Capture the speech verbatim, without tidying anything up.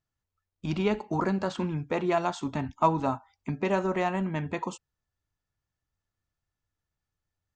Hiriek hurrentasun inperiala zuten, hau da, enperadorearen menpeko zuten.